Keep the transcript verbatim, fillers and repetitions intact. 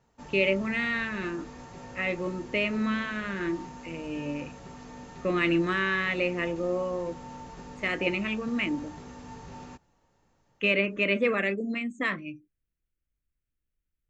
¿Quieres una algún tema eh, con animales, algo, o sea, tienes algo en mente? ¿Quieres, quieres llevar algún mensaje?